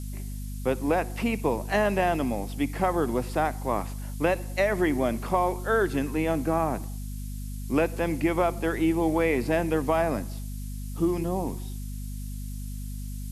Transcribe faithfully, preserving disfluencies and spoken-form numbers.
But let people and animals be covered with sackcloth. Let everyone call urgently on God. Let them give up their evil ways and their violence. Who knows?